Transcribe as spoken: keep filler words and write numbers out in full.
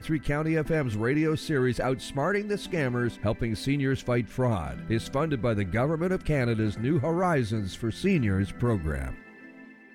Three County F M's radio series Outsmarting the Scammers, Helping Seniors Fight Fraud is funded by the Government of Canada's New Horizons for Seniors program.